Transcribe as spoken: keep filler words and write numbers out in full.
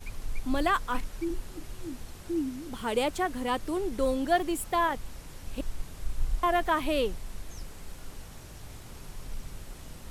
मला आश्चर्य भाड्याच्या घरातून डोंगर दिसतात. हे आहे.